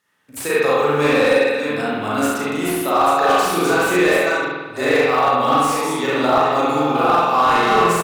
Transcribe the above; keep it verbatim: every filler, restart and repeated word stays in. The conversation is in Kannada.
Se tolmele ನನ್ನ ಮನಸ್ಥಿತಿ ಸಾಕಷ್ಟು ಹಸಿರೆ ದೇಹ ಮನಸ್ಸು ಎಲ್ಲ ಹಗುರ ಆಯ